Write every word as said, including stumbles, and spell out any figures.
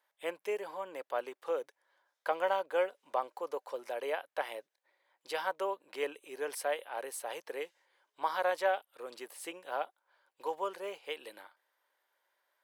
ᱮᱱᱛᱮ ᱨᱮᱦᱚᱸ ᱱᱮᱯᱟᱞᱤ ᱯᱷᱟᱹᱫᱽ ᱠᱟᱝᱲᱟᱜᱟᱲ ᱵᱟᱝᱠᱚ ᱫᱚᱠᱷᱚᱞ ᱫᱟᱲᱮᱭᱟᱜ ᱛᱟᱦᱮᱸᱫ, ᱡᱟᱦᱟᱸ ᱫᱚ ᱜᱮᱞ ᱤᱨᱟᱹᱞ ᱥᱟᱭ ᱟᱨᱮ ᱥᱟᱹᱦᱤᱛ ᱨᱮ ᱢᱚᱦᱟᱨᱟᱡᱟ ᱨᱚᱧᱡᱤᱛ ᱥᱤᱝ ᱟᱜ ᱜᱚᱵᱚᱞ ᱨᱮ ᱦᱮᱡ ᱞᱮᱱᱟ ᱾